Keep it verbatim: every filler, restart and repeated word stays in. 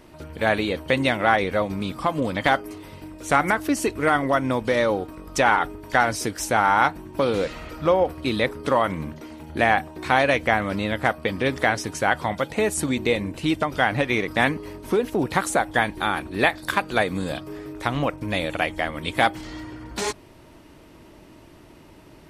รายละเอียดเป็นอย่างไรเรามีข้อมูลนะครับสามนักฟิสิกส์รางวัลโนเบลจากการศึกษาเปิดโลกอิเล็กตรอนและท้ายรายการวันนี้นะครับเป็นเรื่องการศึกษาของประเทศสวีเดนที่ต้องการให้เด็กๆนั้นฟื้นฟูทักษะการอ่านและคัดลายมือทั้งหมดในรายการวันนี้ครับ